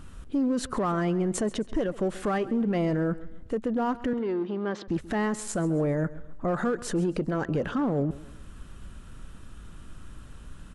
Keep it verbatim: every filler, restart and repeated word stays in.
He was crying in such a pitiful, frightened manner that the doctor knew he must be fast somewhere or hurt so he could not get home.